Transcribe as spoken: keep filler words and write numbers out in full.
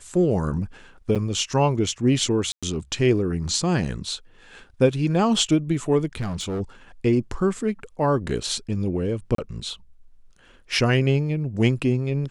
form than the strongest resources of tailoring science, that he now stood before the council a perfect Argus in the way of buttons. Shining and winking and